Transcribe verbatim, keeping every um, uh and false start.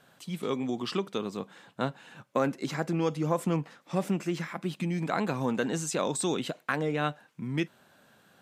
tief irgendwo geschluckt oder so. Ne? Und ich hatte nur die Hoffnung, hoffentlich habe ich genügend angehauen. Dann ist es ja auch so, ich angel ja mit